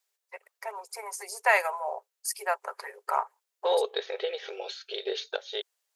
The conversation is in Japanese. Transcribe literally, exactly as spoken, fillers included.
かにテニス自体がもう好きだったというか。そうですね、テニスも好きでしたし、